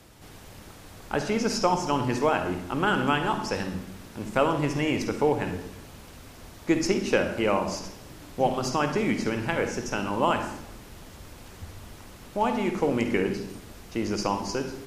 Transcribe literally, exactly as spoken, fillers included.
As Jesus started on his way, a man ran up to him and fell on his knees before him. "Good teacher," he asked, "what must I do to inherit eternal life?" "Why do you call me good?" Jesus answered.